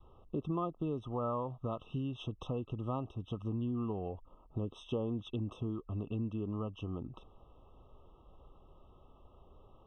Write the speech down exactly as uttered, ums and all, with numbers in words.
It might be as well that he should take advantage of the new law and exchange into an Indian regiment.